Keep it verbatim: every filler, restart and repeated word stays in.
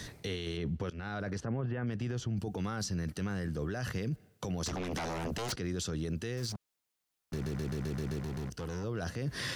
Eh, pues nada, ahora que estamos ya metidos un poco más en el tema del doblaje, como os he comentado antes, queridos oyentes, director de doblaje,